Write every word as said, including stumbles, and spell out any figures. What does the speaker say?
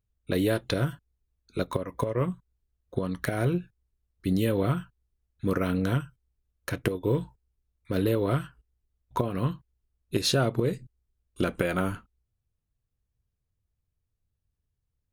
layata, lakotokoto, kwon kal, pinyewa, muranga, katogo, malewa, okono, icabwe, lapena.